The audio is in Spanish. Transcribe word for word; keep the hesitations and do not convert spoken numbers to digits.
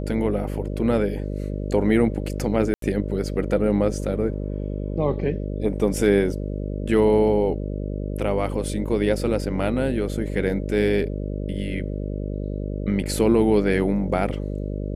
tengo la fortuna de dormir un poquito más de tiempo y despertarme más tarde. Ok. Entonces, yo trabajo cinco días a la semana. Yo soy gerente y mixólogo de un bar